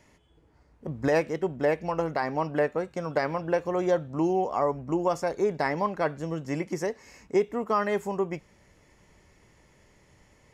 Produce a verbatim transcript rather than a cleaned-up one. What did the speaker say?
black এটো black model diamond black হয় কিন্তু ডায়মন্ড ব্ল্যাক হলো ইয়ার ব্লু আর ব্লু আছে এই ডায়মন্ড কার্ড যেমন জিলিকিছে এইটোৰ কাৰণে এই ফোনটো